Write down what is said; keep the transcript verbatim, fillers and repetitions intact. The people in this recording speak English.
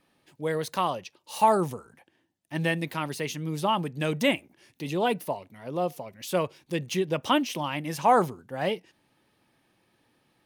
Where was college? Harvard. And then the conversation moves on with no ding. Did you like Faulkner? I love Faulkner. So the the punchline is Harvard, right?